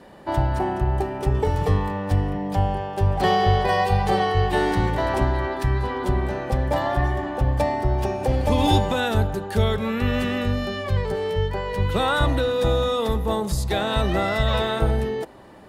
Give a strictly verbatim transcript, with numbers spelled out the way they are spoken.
Pulled back the curtain, climbed up on the skyline.